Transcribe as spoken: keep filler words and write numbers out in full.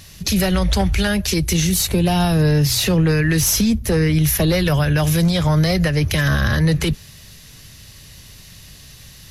Équivalent temps plein qui était jusque-là euh, sur le, le site, euh, il fallait leur, leur venir en aide avec un, un E T P.